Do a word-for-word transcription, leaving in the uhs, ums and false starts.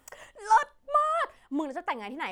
เลิศมากมึงจะแต่งงานที่ไหน